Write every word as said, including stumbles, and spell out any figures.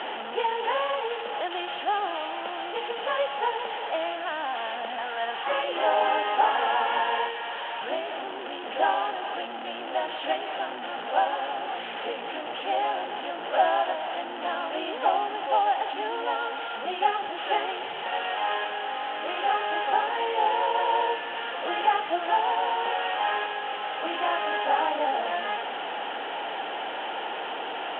We got the fire.